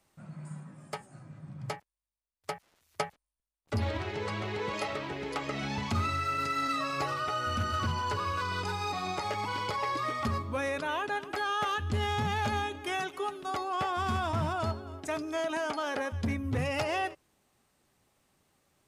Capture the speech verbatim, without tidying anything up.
ചങ്ങല മരത്തിന്റെ